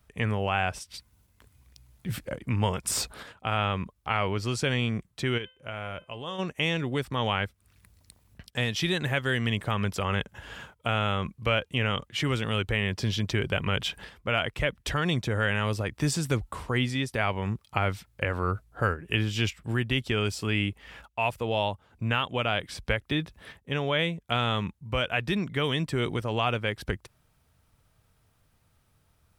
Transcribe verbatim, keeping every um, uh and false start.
in the last months. Um, I was listening to it uh, alone and with my wife, and she didn't have very many comments on it. Um, but you know, she wasn't really paying attention to it that much, but I kept turning to her and I was like, this is the craziest album I've ever heard. It is just ridiculously off the wall. Not what I expected in a way. Um, but I didn't go into it with a lot of expectations.